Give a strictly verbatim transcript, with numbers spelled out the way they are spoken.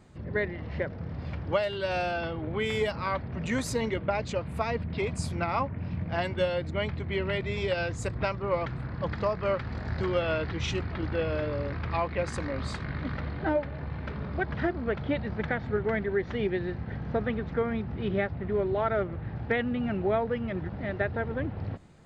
ready to ship? Well, uh, we are producing a batch of five kits now, and uh, it's going to be ready uh, September or October to uh, to ship to the our customers. Now, what type of a kit is the customer going to receive? Is it something that's going, he has to do a lot of bending and welding and, and that type of thing?